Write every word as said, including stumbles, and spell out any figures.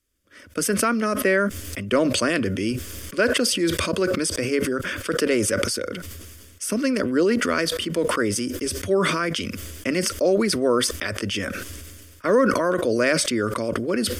But since I'm not there, and don't plan to be, let's just use public misbehavior for today's episode. Something that really drives people crazy is poor hygiene, and it's always worse at the gym. I wrote an article last year called What is